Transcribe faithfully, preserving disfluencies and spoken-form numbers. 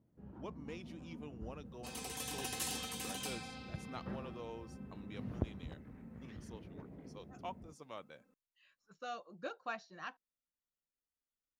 what made you even want to go into social work? Because that's not one of those, I'm going to be a millionaire being a social worker. So talk to us about that. So good question. I